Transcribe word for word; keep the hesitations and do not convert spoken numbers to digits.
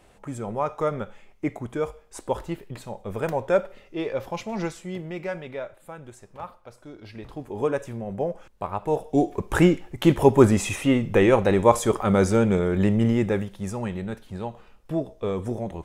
plusieurs mois comme écouteurs sportifs. Ils sont vraiment top et euh, franchement, je suis méga méga fan de cette marque parce que je les trouve relativement bons par rapport au prix qu'ils proposent. Il suffit d'ailleurs d'aller voir sur Amazon euh, les milliers d'avis qu'ils ont et les notes qu'ils ont pour euh, vous rendre